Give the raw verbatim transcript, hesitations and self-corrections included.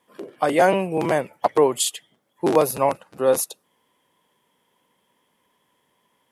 A young woman approached, who was not dressed.